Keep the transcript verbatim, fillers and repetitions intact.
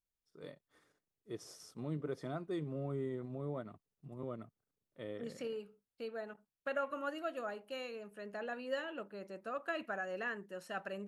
Sí. Es muy impresionante y muy, muy bueno, muy bueno. Y Eh, sí, sí, bueno. Pero como digo yo, hay que enfrentar la vida, lo que te toca y para adelante. O sea, aprender